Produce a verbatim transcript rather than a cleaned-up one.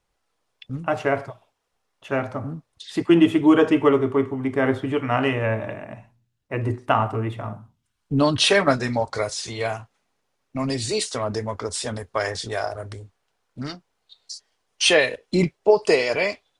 Mm? Ah, certo, Mm? certo. Sì, quindi figurati quello che puoi pubblicare sui giornali è, è dettato, diciamo. Non c'è una democrazia, non esiste una democrazia nei paesi arabi. Mm? C'è il potere